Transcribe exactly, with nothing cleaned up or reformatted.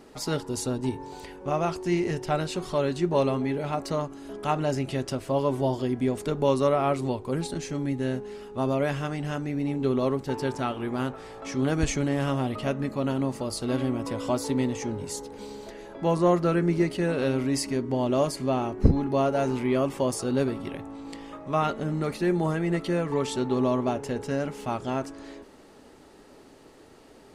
اقتصادی و وقتی تنش خارجی بالا میره، حتی قبل از اینکه اتفاق واقعی بیفته بازار ارز واکنش نشون میده و برای همین هم میبینیم دلار و تتر تقریبا شونه به شونه هم حرکت میکنن و فاصله قیمتی خاصی بینشون نیست. بازار داره میگه که ریسک بالاست و پول باید از ریال فاصله بگیره و نکته مهم اینه که رشد دلار و تتر فقط